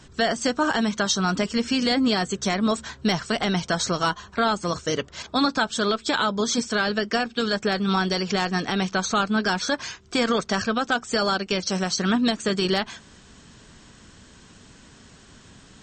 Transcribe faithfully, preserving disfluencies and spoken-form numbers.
və Sepah əməkdaşının təklifi ilə Niyazi Kərimov məxfi əməkdaşlığa razılıq verib. Ona tapşırılıb ki, ABŞ, İsrail və Qərb dövlətləri nümayəndəliklərinin əməkdaşlarına qarşı terror, təxribat aksiyaları gerçəkləşdirmək məqsədi ilə